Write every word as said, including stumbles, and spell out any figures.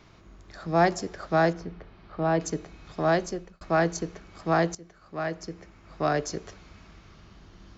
Хватит, хватит, хватит, хватит, хватит, хватит, хватит, хватит.